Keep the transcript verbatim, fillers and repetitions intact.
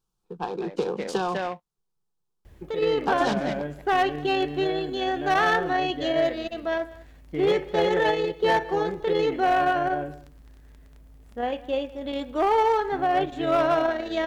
society too. So, so Sakei rigon važiuoja,